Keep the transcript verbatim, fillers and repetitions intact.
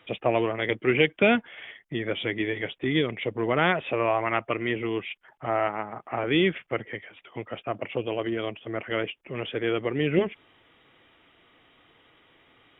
s'està elaborant aquest projecte i de seguida que estigui doncs s'aprovarà. S'ha de demanar permisos a, a Adif perquè com que està per sota la via doncs també requereix una sèrie de permisos.